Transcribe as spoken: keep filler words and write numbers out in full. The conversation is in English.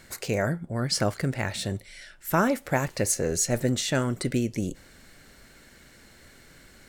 Self-care or self-compassion, five practices have been shown to be the